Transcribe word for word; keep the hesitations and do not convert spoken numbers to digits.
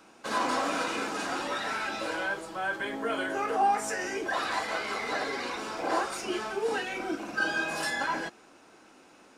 That's my big brother. Good horsey! What's he doing?